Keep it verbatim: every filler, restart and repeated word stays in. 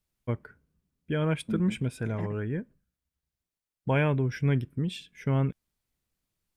Bak, bir Hı hı. araştırmış mesela orayı. Bayağı da hoşuna gitmiş. Şu an